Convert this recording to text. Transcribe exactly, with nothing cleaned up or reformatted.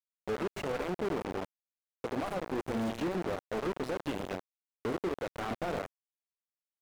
orikushobora enkorongo otuma akakuuto nigyenda orikuza gyenda orikuruga Kampala